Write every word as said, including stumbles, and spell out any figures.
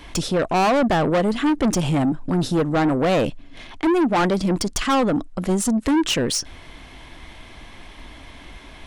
to hear all about what had happened to him when he had run away, and they wanted him to tell them of his adventures.